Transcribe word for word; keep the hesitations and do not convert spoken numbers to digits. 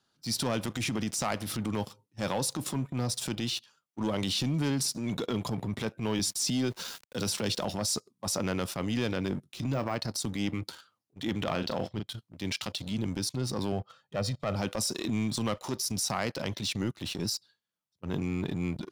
siehst du halt wirklich über die Zeit, wie viel du noch herausgefunden hast für dich, wo du eigentlich hin willst, ein, ein komplett neues Ziel, das vielleicht auch was, was an deine Familie, an deine Kinder weiterzugeben und eben halt auch mit, mit den Strategien im Business. Also ja, sieht man halt, was in so einer kurzen Zeit eigentlich möglich ist. Man in, in